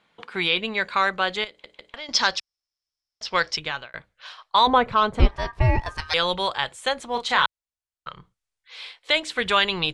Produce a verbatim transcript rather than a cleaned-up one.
creating your card budget, get in touch. Let's work together. All my content is available at Sensible Chat. Thanks for joining me